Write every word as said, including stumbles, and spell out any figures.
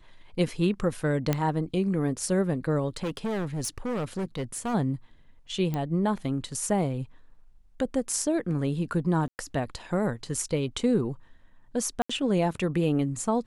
If he preferred to have an ignorant servant girl take care of his poor afflicted son, she had nothing to say, but that certainly he could not expect her to stay too, especially after being insulted